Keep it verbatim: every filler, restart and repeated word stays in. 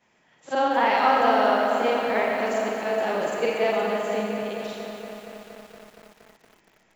So like all the same character stickers, I would stick them on the same page.